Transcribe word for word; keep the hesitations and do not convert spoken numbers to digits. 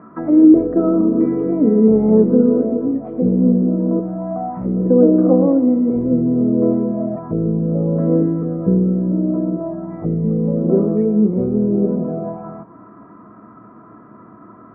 An echo can never be changed, so I call your name, your name.